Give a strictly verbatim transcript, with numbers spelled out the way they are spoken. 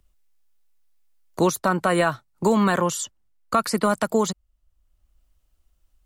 Kustantaja Gummerus kaksituhattakuusi